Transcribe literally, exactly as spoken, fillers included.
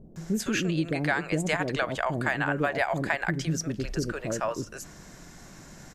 zwischen ihnen gegangen ist, der hatte, glaube ich, auch keine an, weil der auch kein aktives Mitglied des Königshauses ist.